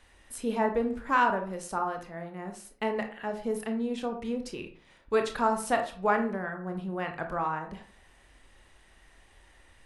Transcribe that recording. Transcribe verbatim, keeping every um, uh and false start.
He had been proud of his solitariness and of his unusual beauty, which caused such wonder when he went abroad.